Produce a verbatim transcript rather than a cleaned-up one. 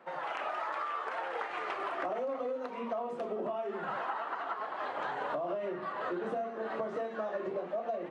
Pareho kayo naging taos sa buhay. Okay, fifty-seven percent mga kaibigan. Okay.